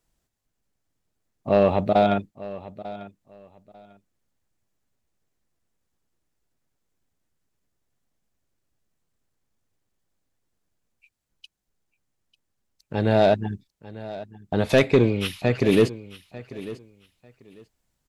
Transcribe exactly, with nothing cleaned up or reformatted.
اه هبقى انا انا انا فاكر فاكر الاسم.